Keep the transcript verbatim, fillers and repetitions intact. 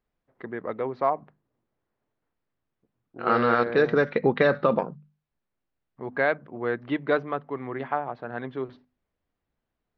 كان بيبقى الجو صعب. انا كده و... كده ك- وكاب طبعا. وكاب، وتجيب جزمة تكون مريحة عشان هنمشي وسط